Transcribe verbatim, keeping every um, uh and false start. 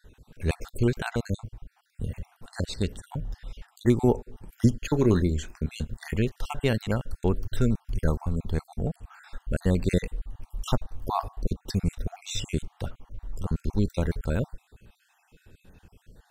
락을 따르면 예, 마찬가지겠죠. 그리고 위쪽으로 올리고 싶으면 얘를 탑이 아니라 보텀이라고 하면 되고, 만약에 탑과 보텀이 동시에 있다. 그럼 누굴 따를까요?